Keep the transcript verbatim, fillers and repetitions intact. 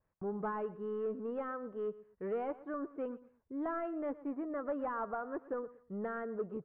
ꯃꯨꯝꯕꯥꯏꯒꯤ ꯃꯤꯌꯥꯝꯒꯤ ꯔꯦꯁꯠꯔꯨꯝꯁꯤꯡ ꯂꯥꯏꯅ ꯁꯤꯖꯤꯟꯅꯕ ꯌꯥꯕ ꯑꯃꯁꯨꯡ ꯅꯥꯟꯕꯒꯤ